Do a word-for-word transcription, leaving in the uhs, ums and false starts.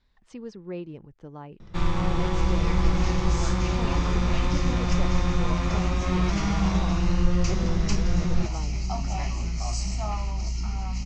She was radiant with delight.